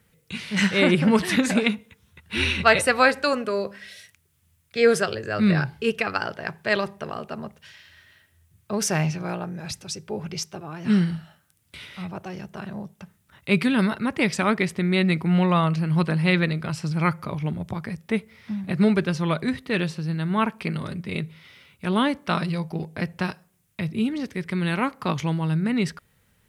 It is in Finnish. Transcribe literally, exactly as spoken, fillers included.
Ei, mutta se... Vaikka se voisi tuntua kiusalliselta mm. ja ikävältä ja pelottavalta, mutta usein se voi olla myös tosi puhdistavaa ja mm. avata jotain uutta. Ei kyllä, mä, mä tiedätkö oikeasti mietin, kun mulla on sen Hotel Havenin kanssa se rakkauslomapaketti, mm. että mun pitäisi olla yhteydessä sinne markkinointiin ja laittaa joku, että, että ihmiset, ketkä menee rakkauslomalle, menis